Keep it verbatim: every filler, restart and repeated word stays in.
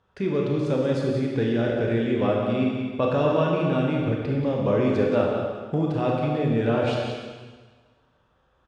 થી વધુ સમય સુધી તૈયાર કરેલી વાનગી પકાવવાની નાની ભઠ્ઠીમાં બળી જતાં હું થાકીને નિરાશ